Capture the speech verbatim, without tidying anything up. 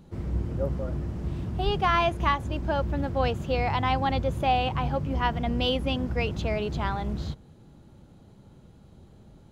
Go for it. Hey you guys, Cassidy Pope from The Voice here, and I wanted to say I hope you have an amazing, great charity challenge.